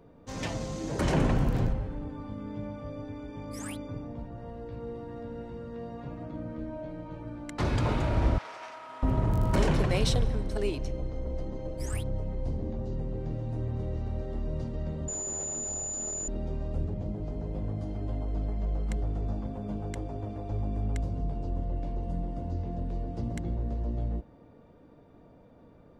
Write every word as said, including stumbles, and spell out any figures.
Incubation complete.